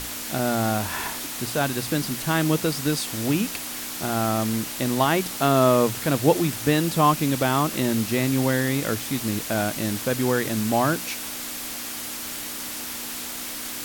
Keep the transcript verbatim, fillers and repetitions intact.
uh, decided to spend some time with us this week. Um, in light of kind of what we've been talking about in January, or excuse me, uh, in February and March,